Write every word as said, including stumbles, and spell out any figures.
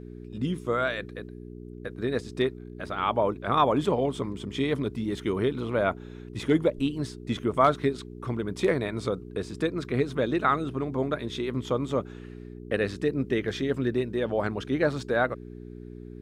lige før, at, at, at den assistent, altså arbejder, han arbejder lige så hårdt som, som chefen, og de skal jo helst være, de skal jo ikke være ens, de skal jo faktisk helst komplementere hinanden, så assistenten skal helst være lidt anderledes på nogle punkter end chefen, sådan så, at assistenten dækker chefen lidt ind der, hvor han måske ikke er så stærk.